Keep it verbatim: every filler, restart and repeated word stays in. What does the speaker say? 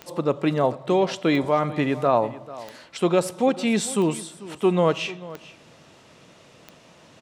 Господа принял то, что и вам передал, что Господь Иисус в ту ночь